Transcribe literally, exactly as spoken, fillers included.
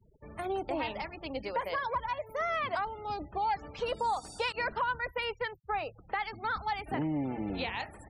Anything. It has everything to do with it. That's not what I said! Oh my gosh, people, get your conversation straight! That is not what I said. Ooh. Yes.